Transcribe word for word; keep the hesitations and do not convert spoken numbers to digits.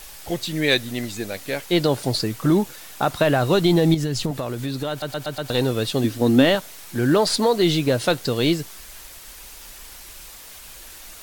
continuer à dynamiser Dunkerque et d'enfoncer le clou. Après la redynamisation par le Busgrad, la rénovation du front de mer, le lancement des Gigafactories